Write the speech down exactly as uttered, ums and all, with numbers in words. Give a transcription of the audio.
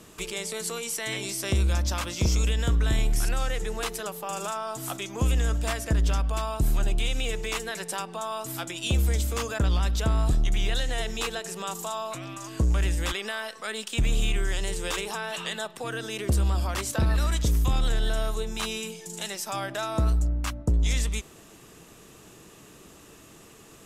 You can't swim, so he's saying. You say you got choppers, you shooting them blanks. I know they been waiting till I fall off. I be moving them past, gotta drop off. Wanna give me a Benz, not to top off. I be eating French food, got a locked jaw. You be yelling at me like it's my fault, but it's really not. Brody, keep it heater and it's really hot. And I poured a liter till my hearty stop. I know that you fall in love with me, and it's hard, dog. You used to be